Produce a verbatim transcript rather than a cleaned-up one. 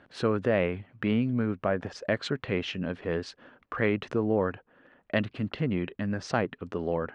So they, being moved by this exhortation of his, prayed to the Lord, and continued in the sight of the Lord.